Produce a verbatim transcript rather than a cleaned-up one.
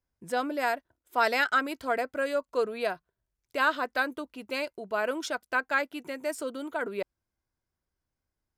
जमल्यार फाल्यां आमी थोडे प्रयोग करुया, त्या हातान तूं कितेंय उबारूंक शकता काय कितें तें सोदून काडुया.